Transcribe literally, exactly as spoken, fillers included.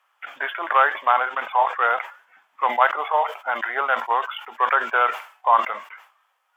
digital rights management software from Microsoft and RealNetworks to protect their content.